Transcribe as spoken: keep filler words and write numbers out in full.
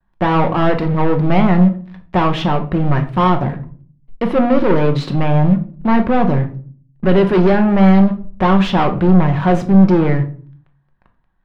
Thou art an old man, thou shalt be my father. If a middle-aged man, my brother. But if a young man, thou shalt be my husband dear.